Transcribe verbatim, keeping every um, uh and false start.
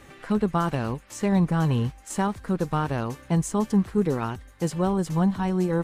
Cotabato, Sarangani, South Cotabato, and Sultan Kudarat, as well as one highly